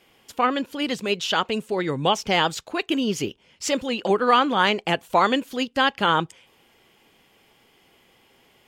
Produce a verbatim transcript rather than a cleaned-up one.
Farm and Fleet has made shopping for your must-haves quick and easy. Simply order online at farm and fleet dot com.